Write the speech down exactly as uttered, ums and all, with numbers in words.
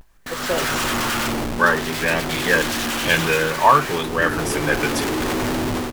Right, exactly, yeah. And the article is referencing that the two